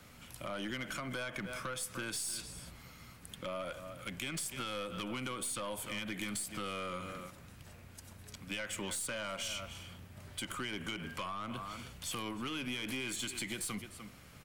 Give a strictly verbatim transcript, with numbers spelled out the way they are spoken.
Uh, you're going to come back and press this uh, against the, the window itself and against the, the actual sash to create a good bond. So really the idea is just to get some